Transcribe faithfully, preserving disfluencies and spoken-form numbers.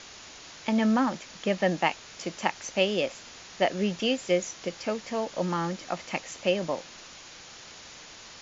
an amount given back to taxpayers that reduces the total amount of tax payable.